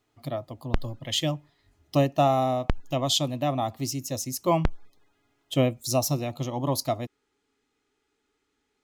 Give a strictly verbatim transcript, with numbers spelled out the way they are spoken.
krát okolo toho prešiel. To je tá, tá vaša nedávna akvizícia Cisco, čo je v zásade akože obrovská vec.